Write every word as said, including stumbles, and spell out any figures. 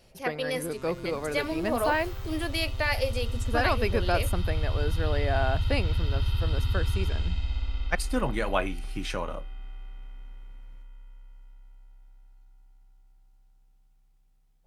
Happiness Goku over the demon side? Because I don't think that that's something that was really a thing from the from this first season. I still don't get why he, he showed up.